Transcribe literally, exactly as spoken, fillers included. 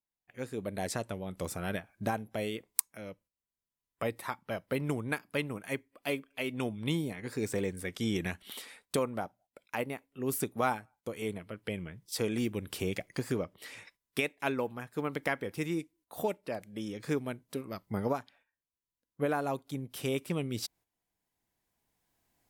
ก็คือบรรดาชาติตะวันตกสหรัฐเนี่ยดันไปเอ่อไปแบบไปหนุนน่ะไปหนุนไอ้ไอ้ไอ้หนุ่มนี่อ่ะก็คือเซเลนสกี้นะจนแบบไอ้เนี่ยรู้สึกว่าตัวเองเนี่ยมันเป็นเหมือนเชอร์รี่บนเค้กอ่ะก็คือแบบเก็ตอารมณ์อ่ะคือมันเป็นการเปรียบเทียบที่โคตรจะดีอ่ะคือมันแบบเหมือนกับว่าเวลาเรากินเค้กที่มันมี